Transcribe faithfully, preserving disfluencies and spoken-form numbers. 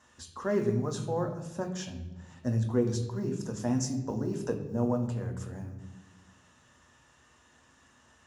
His craving was for affection, and his greatest grief the fancied belief that no one cared for him.